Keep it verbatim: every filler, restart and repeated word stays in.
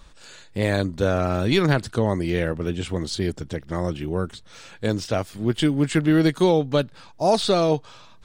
And uh, you don't have to go on the air, but I just want to see if the technology works and stuff, which which would be really cool. But also,